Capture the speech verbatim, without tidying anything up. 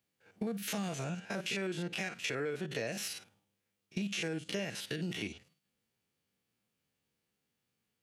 Would father have chosen capture over death? He chose death, didn't he?